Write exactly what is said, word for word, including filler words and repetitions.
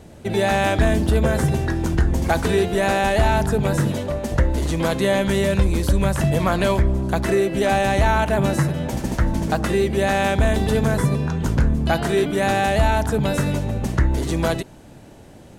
Bia menjemasi kakrebia ya temasi ejumade me yenu yesumasi emaneo kakrebia ya damasi kakrebia menjemasi kakrebia ya temasi ejumade